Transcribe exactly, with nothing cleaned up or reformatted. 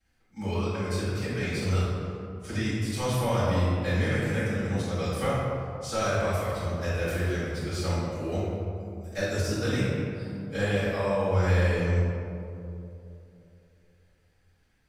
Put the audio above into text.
måde, at man selv bekæmpe ensomhed. Fordi til trods for, at vi er mere connected, end vi nogensinde har været før, så er det bare faktum, at der er flere mennesker, som bruger alt deres tid alene. Øh, og øh,